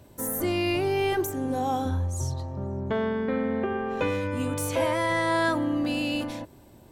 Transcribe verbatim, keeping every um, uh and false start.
Seems lost. You tell